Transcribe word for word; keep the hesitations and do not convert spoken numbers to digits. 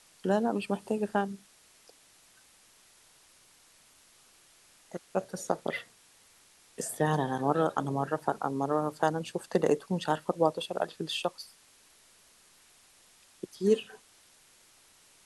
لا لأ مش محتاجة فعلًا. تذكرة السفر. السعر أنا مرّة أنا مرّة ف أنا مرّة فعلًا شُفت لقيته مش عارفة أربعتاشر ألف للشخص. كتير.